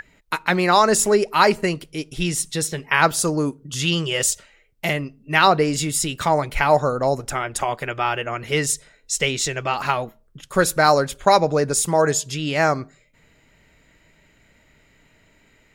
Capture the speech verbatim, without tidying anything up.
I mean, honestly, I think it, he's just an absolute genius. And nowadays you see Colin Cowherd all the time talking about it on his station about how Chris Ballard's probably the smartest G M